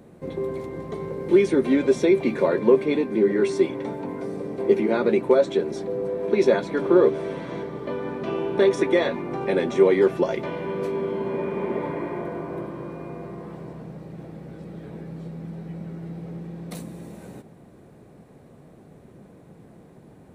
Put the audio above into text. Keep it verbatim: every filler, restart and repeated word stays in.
Please review the safety card located near your seat. If you have any questions, please ask your crew. Thanks again, and enjoy your flight.